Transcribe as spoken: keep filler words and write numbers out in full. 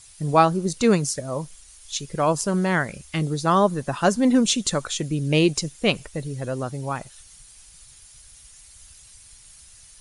and while he was doing so, she could also marry, and resolve that the husband whom she took should be made to think that he had a loving wife.